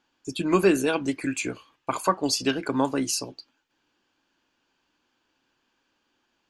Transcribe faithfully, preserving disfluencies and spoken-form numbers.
C'est une mauvaise herbe des cultures, parfois considérée comme envahissante.